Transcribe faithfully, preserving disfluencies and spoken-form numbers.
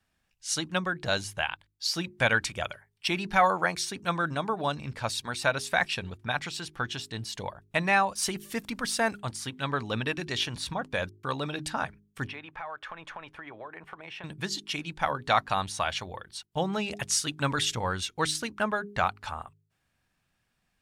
Sleep Number does that. Sleep better together. J D Power ranks Sleep Number number one in customer satisfaction with mattresses purchased in-store. And now, save fifty percent on Sleep Number Limited Edition smart beds for a limited time. For J D Power twenty twenty-three award information, visit j d power dot com slash awards. Only at Sleep Number stores or sleep number dot com.